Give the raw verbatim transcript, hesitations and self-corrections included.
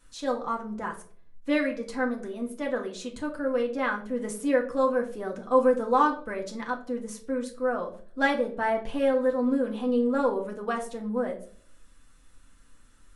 chill autumn dusk. Very determinedly and steadily she took her way down through the sere clover field, over the log bridge and up through the spruce grove, lighted by a pale little moon hanging low over the western woods.